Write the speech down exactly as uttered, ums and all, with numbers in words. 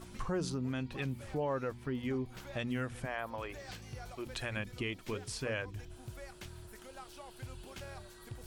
imprisonment in Florida for you and your family," Lieutenant Gatewood said.